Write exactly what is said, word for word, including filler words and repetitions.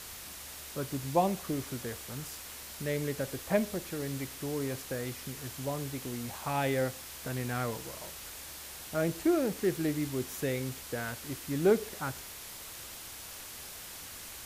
but with one crucial difference, namely that the temperature in Victoria Station is one degree higher than in our world. Now, intuitively we would think that if you look at